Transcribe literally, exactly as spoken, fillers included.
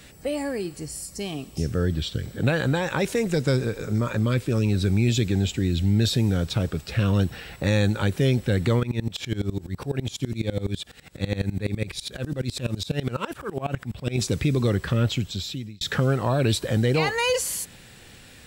very distinct. Yeah, very distinct. And, that, and that, I think that the, my, my feeling is the music industry is missing that type of talent. And I think that going into recording studios and they make everybody sound the same. And I've heard a lot of complaints that people go to concerts to see these current artists and they don't... And they